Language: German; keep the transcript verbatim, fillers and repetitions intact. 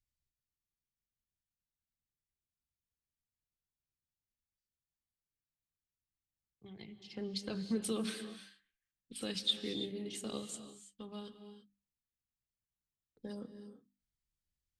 Nee, ich kenne mich damit mit so mit solchen Spielen irgendwie nicht so aus. Aber ja.